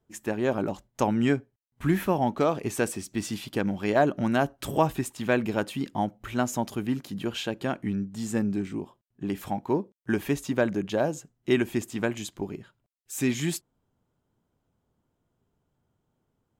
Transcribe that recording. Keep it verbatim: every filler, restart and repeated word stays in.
extérieur, alors tant mieux. Plus fort encore, et ça c'est spécifique à Montréal, on a trois festivals gratuits en plein centre-ville qui durent chacun une dizaine de jours. Les Franco, le Festival de Jazz et le Festival Juste pour Rire. C'est juste